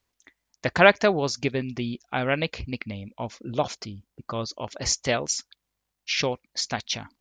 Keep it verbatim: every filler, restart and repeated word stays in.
The character was given the ironic nickname of "Lofty" because of Estelle's short stature.